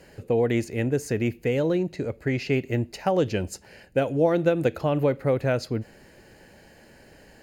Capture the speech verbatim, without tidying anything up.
Authorities in the city failing to appreciate intelligence that warned them the convoy protests would